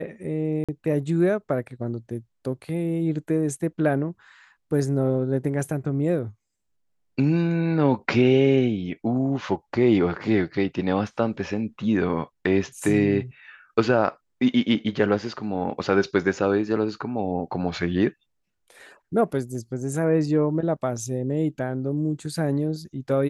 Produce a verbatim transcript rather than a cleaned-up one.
eh, te ayuda para que cuando te toque irte de este plano, pues no le tengas tanto miedo. Mm, ok, uff, ok, ok, ok, tiene bastante sentido. Este, Sí. o sea, y, y, y ya lo haces como, o sea, después de esa vez ya lo haces como, como seguir. No, pues después de esa vez yo me la pasé meditando muchos años y todavía